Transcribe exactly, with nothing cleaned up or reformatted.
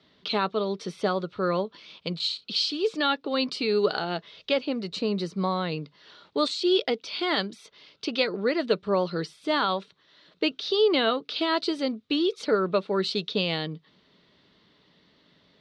capital to sell the pearl, and sh she's not going to uh, get him to change his mind. Well, she attempts to get rid of the pearl herself, but Kino catches and beats her before she can.